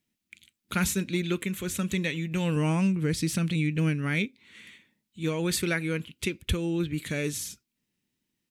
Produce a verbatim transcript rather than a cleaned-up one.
constantly looking for something that you're doing wrong versus something you're doing right. You always feel like you're on your tiptoes because